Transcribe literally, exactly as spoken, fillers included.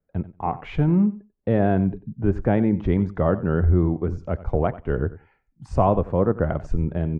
an auction, and this guy named James Gardner, who was a collector, saw the photographs and, and